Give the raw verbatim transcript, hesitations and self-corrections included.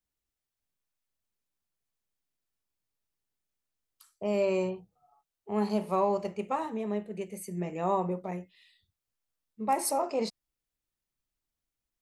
É, uma revolta, tipo, ah, minha mãe podia ter sido melhor, meu pai. Mas só que eles